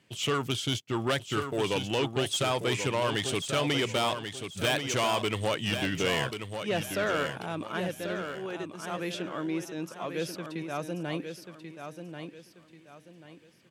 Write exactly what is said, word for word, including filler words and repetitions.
Services Director for the local Salvation Army. So tell me about that job and what you do there. Yes, sir. Um, I have been employed at the Salvation Army since August of two thousand nine.